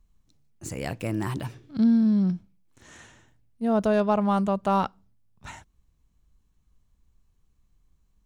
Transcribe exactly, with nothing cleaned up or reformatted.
sen jälkeen nähdä. Mm. Joo, toi on varmaan tota...